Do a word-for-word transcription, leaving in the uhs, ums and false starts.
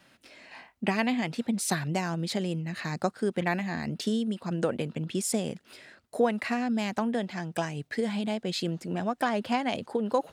ร้านอาหารที่เป็นสามดาวมิชลินนะคะก็คือเป็นร้านอาหารที่มีความโดดเด่นเป็นพิเศษควรค่าแม้ต้องเดินทางไกลเพื่อให้ได้ไปชิมถึงแม้ว่าไกลแค่ไหนคุณก็